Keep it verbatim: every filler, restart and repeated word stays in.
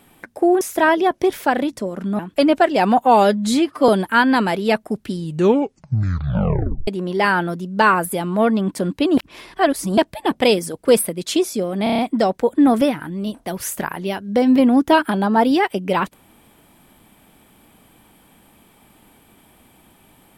Australia per far ritorno. E ne parliamo oggi con Anna Maria Cupido di Milano, di base a Mornington Peninsula. Arusini ha appena preso questa decisione dopo nove anni d'Australia. Benvenuta Anna Maria e grazie.